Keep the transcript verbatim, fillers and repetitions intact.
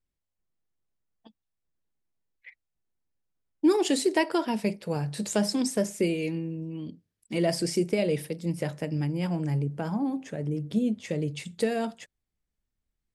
Non, je suis d'accord avec toi. De toute façon, ça c'est... hum, Et la société, elle est faite d'une certaine manière. On a les parents, tu as les guides, tu as les tuteurs,